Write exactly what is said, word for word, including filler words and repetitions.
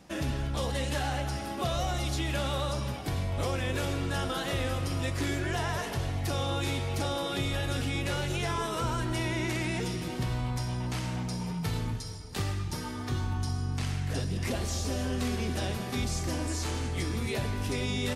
お願いもう一度俺の名前呼んでくれ遠い遠いあの日のように金貸したリリハイビスカス夕焼け